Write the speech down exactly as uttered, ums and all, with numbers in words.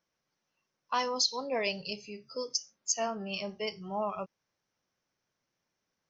I was wondering if you could tell me a bit more about